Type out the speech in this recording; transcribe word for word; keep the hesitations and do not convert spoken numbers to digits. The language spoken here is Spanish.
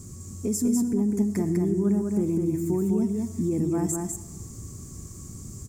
Es una planta carnívora perennifolia y herbácea.